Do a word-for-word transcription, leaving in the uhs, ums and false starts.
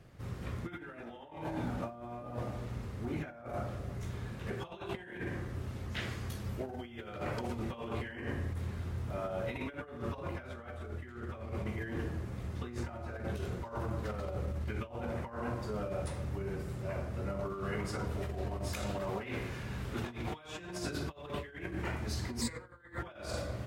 Moving right along, uh, we have a public hearing. Before we uh, open the public hearing, uh, any member of the public has the right to appear at a public hearing. Please contact the department, uh, development department uh, with uh, the number eight seven four four one seven one zero eight. With any questions, this public hearing is to consider a request